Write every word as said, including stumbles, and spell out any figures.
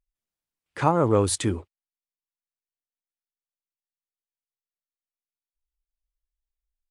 Kara rose too.